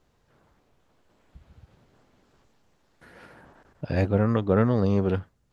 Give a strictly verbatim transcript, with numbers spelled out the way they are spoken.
É, agora eu não, agora eu não lembro.